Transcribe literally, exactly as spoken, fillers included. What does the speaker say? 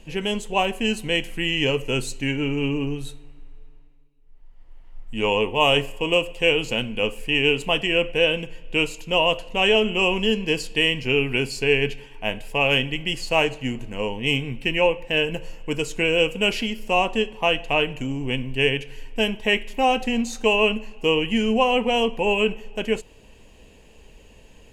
Benjamin's wife is made free of the stews. Your wife, full of cares and of fears, my dear Ben, durst not lie alone in this dangerous age, and finding besides you'd no ink in your pen, with a scrivener she thought it high time to engage. Then take not in scorn, though you are well born, that your